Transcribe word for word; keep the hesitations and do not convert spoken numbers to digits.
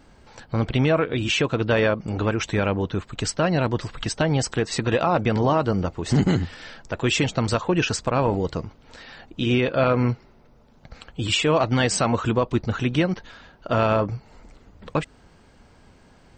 Ну, например, еще когда я говорю, что я работаю в Пакистане, работал в Пакистане несколько лет, все говорят, а, Бен Ладен, допустим. Такое ощущение, что там заходишь, и справа вот он. И эм, еще одна из самых любопытных легенд. Э,